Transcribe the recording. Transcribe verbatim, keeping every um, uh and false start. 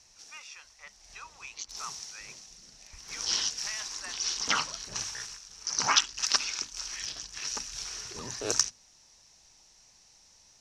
efficient at doing something. You can pass that.